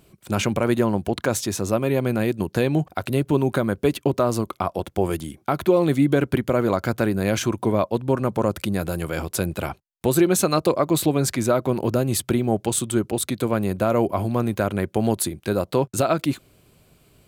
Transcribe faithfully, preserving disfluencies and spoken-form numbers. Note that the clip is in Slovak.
V našom pravidelnom podcaste sa zameriame na jednu tému a k nej ponúkame päť otázok a odpovedí. Aktuálny výber pripravila Katarína Jašurková, odborná poradkyňa daňového centra. Pozrieme sa na to, ako slovenský zákon o daní z príjmov posudzuje poskytovanie darov a humanitárnej pomoci, teda to, za akých